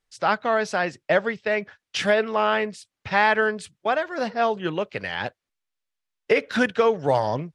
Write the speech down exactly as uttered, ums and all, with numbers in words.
Stock R S Is, everything, trend lines, patterns, whatever the hell you're looking at, it could go wrong